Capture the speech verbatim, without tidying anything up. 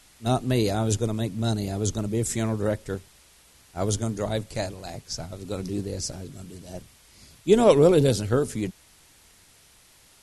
Not me. I was going to make money. I was going to be a funeral director. I was going to drive Cadillacs. I was going to do this. I was going to do that. You know, it really doesn't hurt for you